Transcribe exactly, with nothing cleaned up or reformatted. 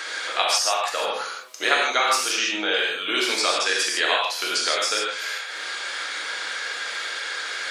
abstrakt auch. Wir haben ganz verschiedene Lösungsansätze gehabt für das Ganze.